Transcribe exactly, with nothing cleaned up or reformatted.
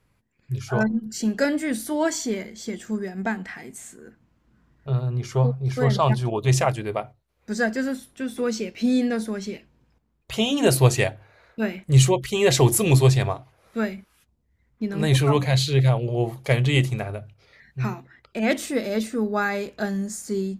你说，嗯，请根据缩写写出原版台词。嗯，你说，你说上句我对下句对吧？不是，就是就是缩写，拼音的缩写。拼音的缩写，对你说拼音的首字母缩写吗？对，你能那你做到吗？说说看，试试看，我感觉这也挺难的。嗯好，H H Y N C